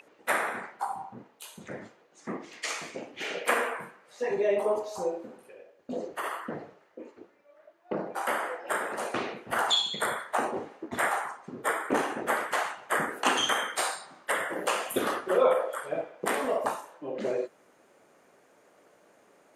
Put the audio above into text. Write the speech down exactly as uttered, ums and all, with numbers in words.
Second game, box serve.